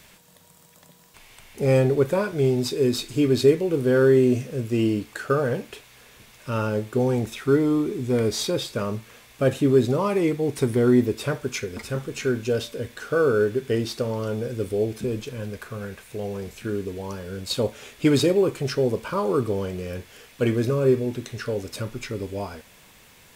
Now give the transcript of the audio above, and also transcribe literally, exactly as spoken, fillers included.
And what that means is he was able to vary the current uh, going through the system, but he was not able to vary the temperature. The temperature just occurred based on the voltage and the current flowing through the wire. And so he was able to control the power going in, but he was not able to control the temperature of the wire.